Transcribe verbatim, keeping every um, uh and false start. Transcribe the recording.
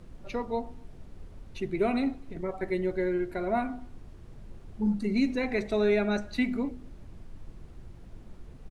choco, chipirones, que es más pequeño que el calamar, puntillita, que es todavía más chico,